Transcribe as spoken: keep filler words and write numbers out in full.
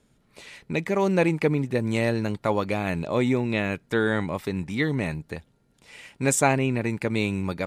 Nagkaroon na rin kami ni Daniel ng tawagan o yung uh, term of endearment. Nasanay na rin kaming mag